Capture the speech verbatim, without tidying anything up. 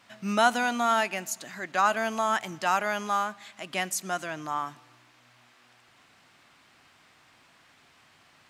mother-in-law against her daughter-in-law, and daughter-in-law against mother-in-law.